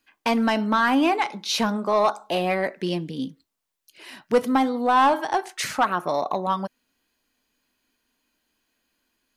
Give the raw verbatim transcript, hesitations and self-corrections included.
and my Mayan Jungle Airbnb. With my love of travel, along with